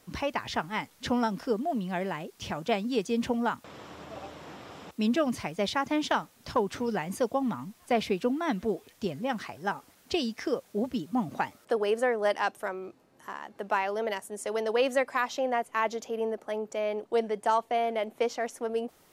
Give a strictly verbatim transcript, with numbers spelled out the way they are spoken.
拍打上岸，冲浪客慕名而来挑战夜间冲浪。民众踩在沙滩上，透出蓝色光芒，在水中漫步，点亮海浪。这一刻无比梦幻。The waves are lit up from Uh, the bioluminescence. So when the waves are crashing, that's agitating the plankton. When the dolphin and fish are swimming.